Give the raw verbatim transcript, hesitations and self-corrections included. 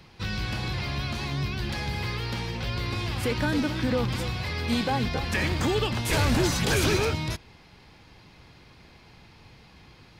セカンドクローズディバイド電光だ。